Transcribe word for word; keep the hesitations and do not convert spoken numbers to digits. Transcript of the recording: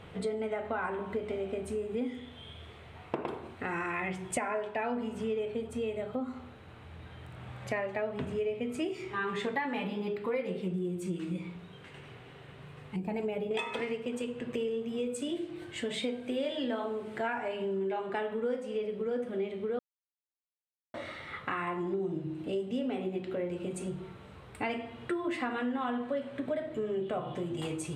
জন্য দেখো আলু কেটে রেখেছি এই যে, আর চালটাও ভিজিয়ে রেখেছি। এই দেখো চালটাও ভিজিয়ে রেখেছি, মাংসটা ম্যারিনেট করে রেখে দিয়েছি। এই যে এখানে ম্যারিনেট করে রেখেছি, একটু তেল দিয়েছি, সর্ষের তেল, লঙ্কা লঙ্কার গুঁড়ো, জিরের গুঁড়ো, ধনের গুঁড়ো আর নুন, এই দিয়ে ম্যারিনেট করে রেখেছি। আর একটু সামান্য অল্প একটু করে টক দই দিয়েছি।